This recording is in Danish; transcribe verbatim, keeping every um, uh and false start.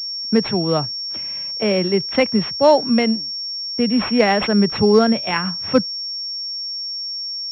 metoder. Øh, lidt teknisk sprog, men det de siger er altså, at metoderne er for